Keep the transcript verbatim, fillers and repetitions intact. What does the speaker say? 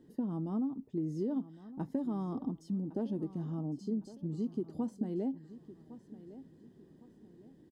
faire un malin plaisir à faire un, un petit montage avec un ralenti, une petite musique et trois smileys.